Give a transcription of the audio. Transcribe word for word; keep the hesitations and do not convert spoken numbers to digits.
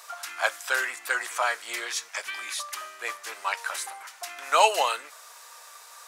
At thirty, thirty-five years at least, they've been my customer. No one